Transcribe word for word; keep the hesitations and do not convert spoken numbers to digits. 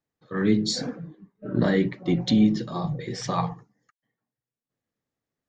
Ridges like the teeth of a saw.